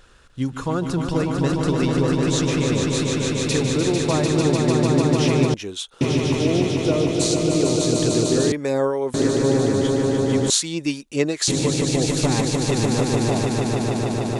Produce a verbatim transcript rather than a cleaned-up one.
You contemplate mentally your change, till little by little changes. Cold doubt steals into the very marrow of your bones. You see the inexplicable fact in another.